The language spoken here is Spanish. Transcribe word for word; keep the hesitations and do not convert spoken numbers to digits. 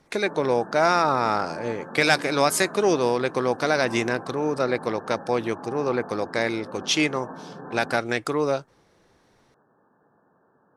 Que le coloca, eh, que la que lo hace crudo, le coloca la gallina cruda, le coloca pollo crudo, le coloca el cochino, la carne cruda.